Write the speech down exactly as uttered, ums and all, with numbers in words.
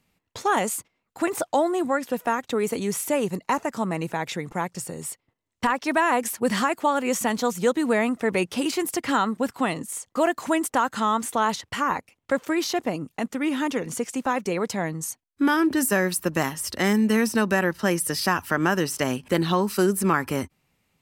Plus, Quince only works with factories that use safe and ethical manufacturing practices. Pack your bags with high-quality essentials you'll be wearing for vacations to come with Quince. Go to quince.com slash pack for free shipping and three sixty-five day returns. Mom deserves the best, and there's no better place to shop for Mother's Day than Whole Foods Market.